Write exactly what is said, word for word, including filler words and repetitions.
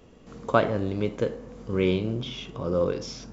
quite a limited range although it's